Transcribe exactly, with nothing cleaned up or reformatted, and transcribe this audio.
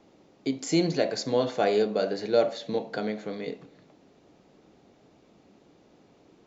It seems like a small fire but there's a lot of smoke coming from it.